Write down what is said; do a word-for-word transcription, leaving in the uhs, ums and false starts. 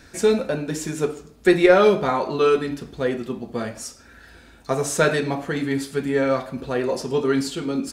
And this is a video about learning to play the double bass. As I said in my previous video, I can play lots of other instruments,